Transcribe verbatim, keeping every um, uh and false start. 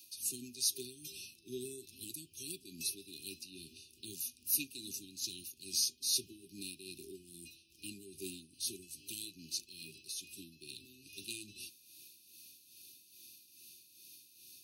from despair, or are there problems with the idea of thinking of oneself as subordinated or under the sort of guidance of a supreme being? Again,